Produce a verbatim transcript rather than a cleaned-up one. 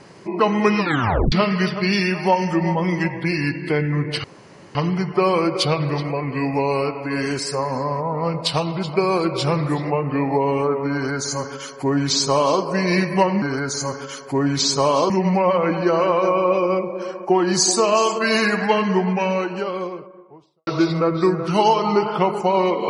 कमली झंगदी वंग मंगदी तेनू झंगदा झंग मंगवा दे सा झंगदा झंग मंगवा दे सा कोई सावी मंगे सा कोई सारू माया कोई सावी मंग माया ढोल खफा